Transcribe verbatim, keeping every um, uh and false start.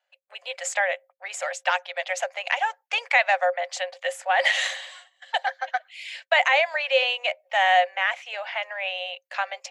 we need to start a resource document or something. I don't think I've ever mentioned this one. But I am reading the Matthew Henry commentary